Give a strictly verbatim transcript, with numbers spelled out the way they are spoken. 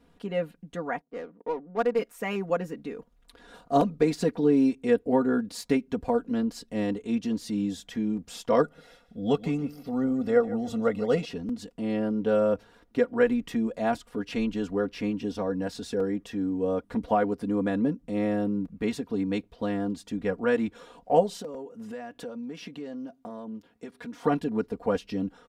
executive directive? Or what did it say? What does it do? Um, basically, it ordered state departments and agencies to start looking through their rules and regulations and uh, get ready to ask for changes where changes are necessary to uh, comply with the new amendment and basically make plans to get ready. Also, that uh, Michigan, um, if confronted with the question,